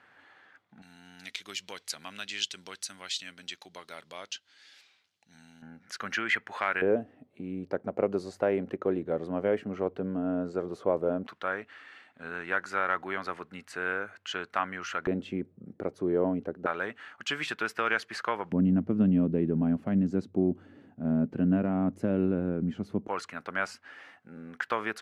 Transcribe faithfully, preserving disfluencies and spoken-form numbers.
jakiegoś bodźca. Mam nadzieję, że tym bodźcem właśnie będzie Kuba Garbacz. Skończyły się puchary i tak naprawdę zostaje im tylko liga. Rozmawialiśmy już o tym z Radosławem tutaj, jak zareagują zawodnicy, czy tam już agenci pracują i tak dalej. Oczywiście to jest teoria spiskowa, bo oni na pewno nie odejdą, mają fajny zespół, e, trenera, cel, e, Mistrzostwo Polskie. Natomiast m, kto wie, co